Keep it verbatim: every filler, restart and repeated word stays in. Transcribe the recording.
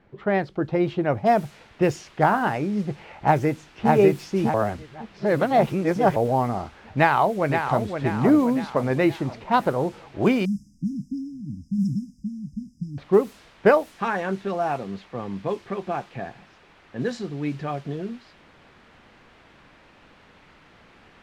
transportation of hemp disguised as its T H C. Now, when now, it comes when to now, news now, from the nation's now. capital, we... Group, Phil? Hi, I'm Phil Adams from Vote Pro Podcast, and this is the Weed Talk News.